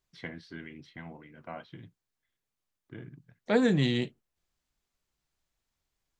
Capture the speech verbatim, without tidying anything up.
前十名、前五名的大学。对对对。但是你